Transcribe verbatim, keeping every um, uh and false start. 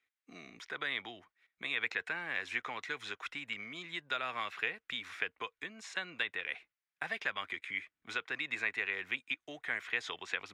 Hmm, c'était bien beau. Mais avec le temps, ce vieux compte-là vous a coûté des milliers de dollars en frais, puis vous ne faites pas une scène d'intérêt. Avec la banque Q, vous obtenez des intérêts élevés et aucun frais sur vos services